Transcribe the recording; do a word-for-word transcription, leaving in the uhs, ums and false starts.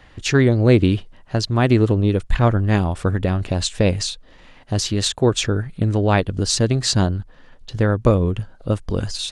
The mature young lady has mighty little need of powder now for her downcast face, as he escorts her in the light of the setting sun to their abode of bliss.